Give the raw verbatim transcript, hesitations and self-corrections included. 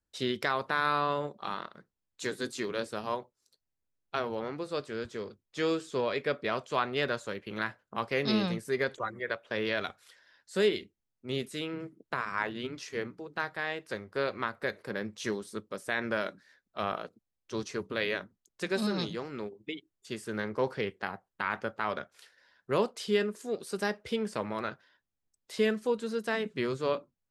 提高到啊九十九的时候，呃，我们不说九十九，就说一个比较专业的水平啦。OK，、嗯、你已经是一个专业的 player 了，所以你已经打赢全部大概整个 market 可能 百分之九十 的呃足球 player， 这个是你用努力、嗯、其实能够可以达达得到的。然后天赋是在拼什么呢？天赋就是在比如说